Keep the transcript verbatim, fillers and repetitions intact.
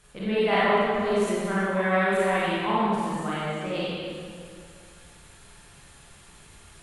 It made that open place in front of where I was hiding almost as light as day.